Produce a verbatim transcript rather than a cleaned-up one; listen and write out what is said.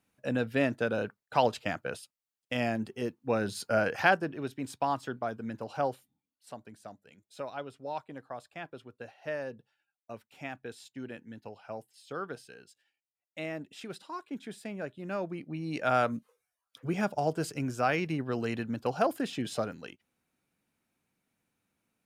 an event at a college campus, and it was uh, had that it was being sponsored by the mental health something something. So I was walking across campus with the head of campus student mental health services, and she was talking. She was saying, like, you know, we we um we have all this anxiety related mental health issues suddenly.